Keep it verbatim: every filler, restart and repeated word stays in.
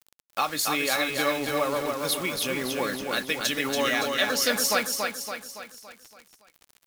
Obviously, I gotta go who I wrote with this week, Jimmy Ward. I think Jimmy Ward, ever since like